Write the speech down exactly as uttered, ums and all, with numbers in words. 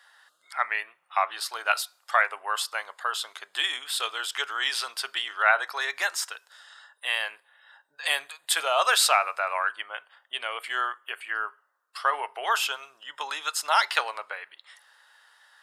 I mean, obviously that's probably the worst thing a person could do, so there's good reason to be radically against it. And and to the other side of that argument, you know, if you're if you're pro-abortion, you believe it's not killing a baby.